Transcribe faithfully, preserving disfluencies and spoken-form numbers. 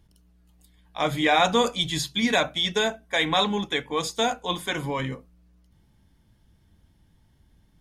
Aviado iĝis pli rapida kaj malmultekosta ol fervojo.